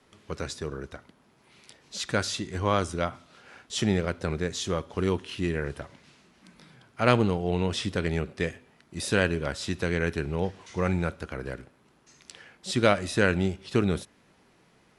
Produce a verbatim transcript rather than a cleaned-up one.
渡しておられた。しかしエホアーズが主に願ったので、主はこれを聞き入れられた。アラムの王の虐げによってイスラエルが虐げられているのをご覧になったからである。主がイスラエルに一人の